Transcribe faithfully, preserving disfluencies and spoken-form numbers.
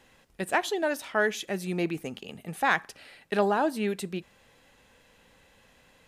It's actually not as harsh as you may be thinking. In fact, it allows you to be